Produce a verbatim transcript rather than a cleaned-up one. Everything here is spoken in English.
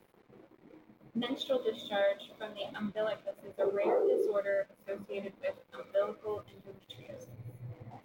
Menstrual discharge from the umbilicus is a rare disorder associated with umbilical endometriosis.